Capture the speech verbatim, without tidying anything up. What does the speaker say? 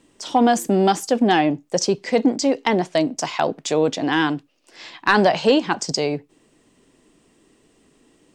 Thomas must have known that he couldn't do anything to help George and Anne, and that he had to do